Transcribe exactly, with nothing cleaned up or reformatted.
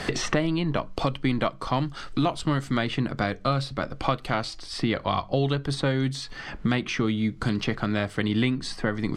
It's staying in dot podbean dot com. Lots more information about us, about the podcast, see our old episodes. Make sure you can check on there for any links to everything